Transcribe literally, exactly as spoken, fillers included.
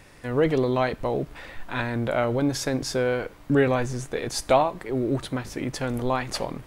A regular light bulb, and uh, when the sensor realizes that it's dark, it will automatically turn the light on.